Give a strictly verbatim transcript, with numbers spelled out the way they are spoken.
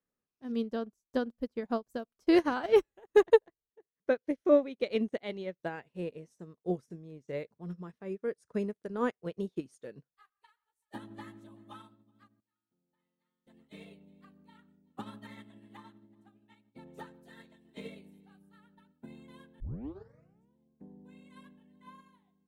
I mean, don't don't put your hopes up too high. But before we get into any of that, here is some awesome music. One of my favourites, Queen of the Night, Whitney Houston.